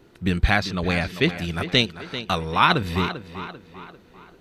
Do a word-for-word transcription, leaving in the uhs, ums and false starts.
been passing away at fifty, and I think a lot of it